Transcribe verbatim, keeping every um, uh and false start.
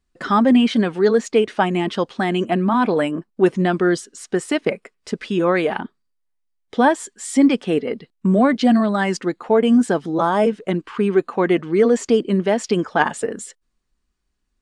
combination of real estate financial planning and modeling with numbers specific to Peoria. Plus syndicated, more generalized recordings of live and pre-recorded real estate investing classes